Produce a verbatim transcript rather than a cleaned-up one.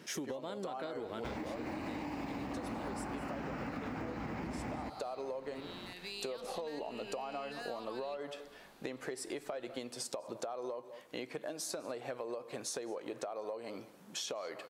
Shubaman maka rohana. Data logging, do a pull on the dyno or on the road, then press F eight again to stop the data log, and you can instantly have a look and see what your data logging showed.